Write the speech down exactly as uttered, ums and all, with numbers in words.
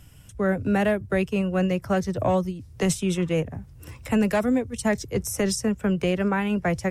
were Meta breaking when they collected all the, this user data? Can the government protect its citizens from data mining by tech?